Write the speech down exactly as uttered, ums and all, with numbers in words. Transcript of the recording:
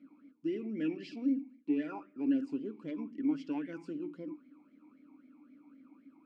den Menschen, der, wenn er zurückkommt, immer stärker zurückkommt,